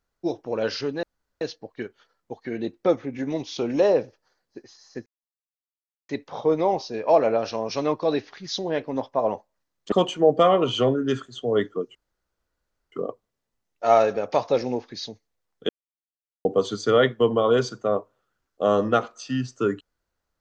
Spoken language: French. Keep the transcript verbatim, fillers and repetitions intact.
pour, pour la jeunesse, pour que, pour que les peuples du monde se lèvent. C'est- C'était prenant, c'est... Oh là là, j'en j'en ai encore des frissons rien qu'en en reparlant. Quand tu m'en parles, j'en ai des frissons avec toi, tu tu vois. Ah, eh bien, partageons nos frissons. Bon, parce que c'est vrai que Bob Marley, c'est un, un artiste